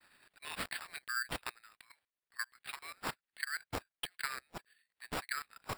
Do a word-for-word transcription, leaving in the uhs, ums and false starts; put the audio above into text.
The most common birds on the Nauvoo are motubas, parrots, toucans, and cigandas.